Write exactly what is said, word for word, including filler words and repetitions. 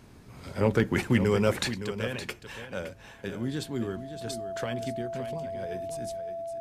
I don't think we, we knew enough to, to panic. Uh, we just we were just trying to keep the airplane flying. It's, it's,